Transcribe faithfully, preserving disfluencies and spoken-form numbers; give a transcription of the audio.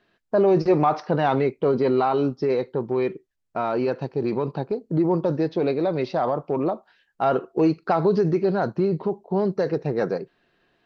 তাহলে ওই যে মাঝখানে আমি একটা ওই যে লাল যে একটা বইয়ের আহ, ইয়া থাকে, রিবন থাকে, রিবনটা দিয়ে চলে গেলাম, এসে আবার পড়লাম। আর ওই কাগজের দিকে না দীর্ঘক্ষণ তাকে থাকা যায়।